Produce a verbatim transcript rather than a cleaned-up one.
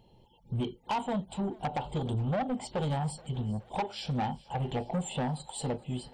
mais avant tout à partir de mon expérience et de mon propre chemin, avec la confiance que cela puisse